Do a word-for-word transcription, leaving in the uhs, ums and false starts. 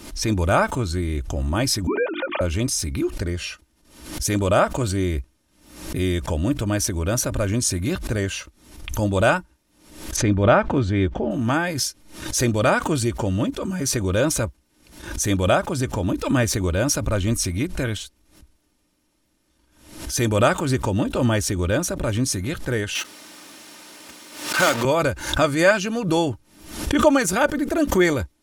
sem buracos e com mais segurança, a gente seguir o trecho. Sem buracos e... E com muito mais segurança para a gente seguir trecho. Com buracos, sem buracos e com mais... Sem buracos e com muito mais segurança... Sem buracos e com muito mais segurança para a gente seguir trecho. Sem buracos e com muito mais segurança para a gente seguir trecho. Agora, a viagem mudou. Ficou mais rápida e tranquila.